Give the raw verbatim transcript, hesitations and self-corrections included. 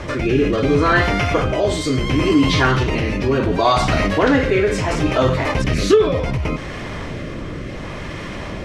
creative level design, but also some really challenging and enjoyable boss fights. One of my favorites has to be Okax.